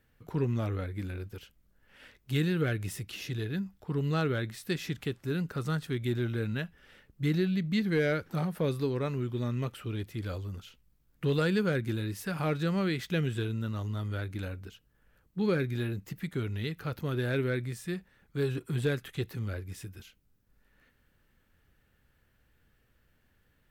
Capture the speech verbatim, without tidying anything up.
kurumlar vergileridir. Gelir vergisi kişilerin, kurumlar vergisi de şirketlerin kazanç ve gelirlerine belirli bir veya daha fazla oran uygulanmak suretiyle alınır. Dolaylı vergiler ise harcama ve işlem üzerinden alınan vergilerdir. Bu vergilerin tipik örneği katma değer vergisi ve özel tüketim vergisidir.